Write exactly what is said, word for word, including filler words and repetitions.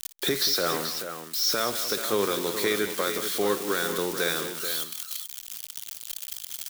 Pickstown, South Dakota, located by the Fort Randall Dam.